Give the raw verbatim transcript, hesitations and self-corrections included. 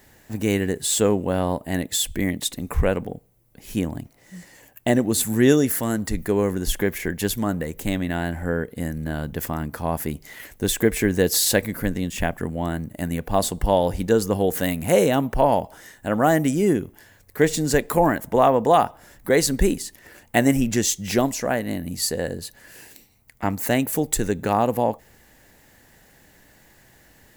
navigated it so well and experienced incredible healing. And it was really fun to go over the scripture. Just Monday, Cammie and I and her in uh, Define Coffee, the scripture that's Second Corinthians chapter one, and the Apostle Paul, he does the whole thing. Hey, I'm Paul, and I'm writing to you, the Christians at Corinth, blah, blah, blah, grace and peace. And then he just jumps right in and he says, I'm thankful to the God of all